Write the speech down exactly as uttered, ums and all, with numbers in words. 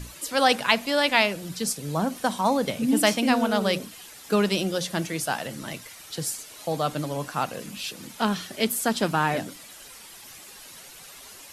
It's for like, I feel like I just love the holiday because I think I want to like go to the English countryside and like just hold up in a little cottage. And, uh, it's such a vibe. Yeah.